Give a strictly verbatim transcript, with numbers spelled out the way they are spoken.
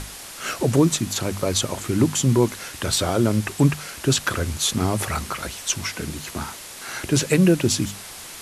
obwohl sie zeitweise auch für Luxemburg, das Saarland und das grenznahe Frankreich zuständig war. Das änderte sich